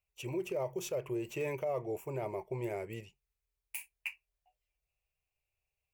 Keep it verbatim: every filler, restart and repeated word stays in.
kimu kyakusatu ekyenkaaga ofuna amakumi abiri.